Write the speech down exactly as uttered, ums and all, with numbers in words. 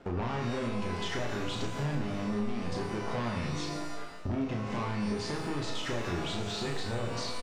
A wide range of strikers depending on the needs of the clients. We can find the simplest strikers of six notes.